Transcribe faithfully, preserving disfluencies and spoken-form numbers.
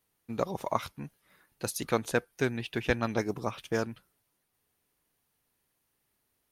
darauf achten, dass die Konzepte nicht durcheinandergebracht werden.